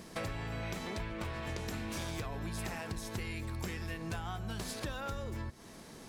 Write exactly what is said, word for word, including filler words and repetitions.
He always had a steak grilling on the stove.